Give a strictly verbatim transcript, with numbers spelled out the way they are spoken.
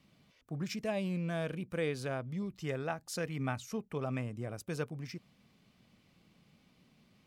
Pubblicità in ripresa, beauty e luxury, ma sotto la media. La spesa pubblicitaria